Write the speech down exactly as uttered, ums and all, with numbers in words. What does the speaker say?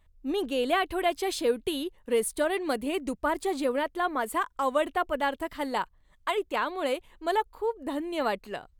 मी गेल्या आठवड्याच्या शेवटी रेस्टॉरंटमध्ये दुपारच्या जेवणातला माझा आवडता पदार्थ खाल्ला आणि त्यामुळे मला खूप धन्य वाटलं.